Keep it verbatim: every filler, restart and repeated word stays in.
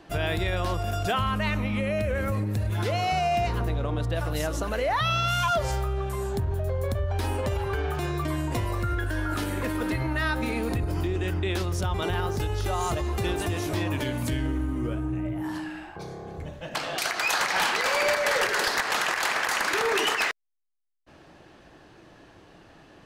For you, darling, you. Yeah, I think I'd almost definitely have somebody else. If I didn't have you, do do do do, someone else would surely do do do do do do.